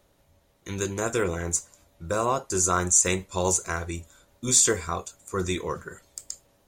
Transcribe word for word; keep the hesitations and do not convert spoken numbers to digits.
In the Netherlands, Bellot designed Saint Paul's Abbey, Oosterhout, for the order.